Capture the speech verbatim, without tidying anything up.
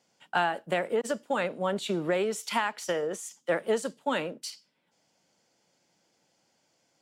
Uh, there is a point, once you raise taxes, there is a point